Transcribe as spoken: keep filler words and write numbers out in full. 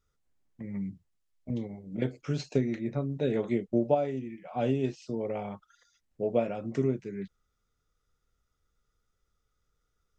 음, 음, 웹 풀스택이긴 한데 여기 모바일 아이에스오랑 모바일 안드로이드를